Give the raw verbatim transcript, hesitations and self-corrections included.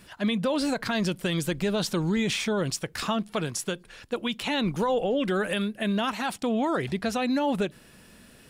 I mean, those are the kinds of things that give us the reassurance, the confidence that, that we can grow older and, and not have to worry. Because I know that